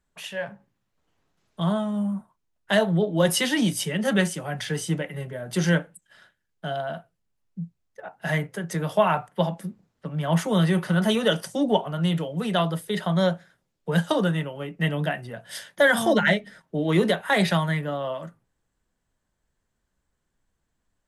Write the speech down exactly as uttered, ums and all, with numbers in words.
吃。啊，哎，我我其实以前特别喜欢吃西北那边儿就是呃，哎，这这个话不好不怎么描述呢？就是可能它有点粗犷的那种味道的，非常的浑厚的那种味那种感觉。但是后哦来我我有点爱上那个